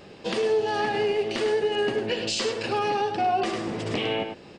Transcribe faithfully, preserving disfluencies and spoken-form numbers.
You like it in Chicago.